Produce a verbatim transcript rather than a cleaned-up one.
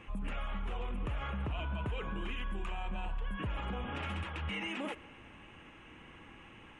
Hapa kondo ipo baba.